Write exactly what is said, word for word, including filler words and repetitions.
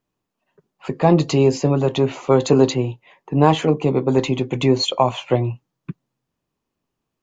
Fecundity is similar to fertility, the natural capability to produce offspring.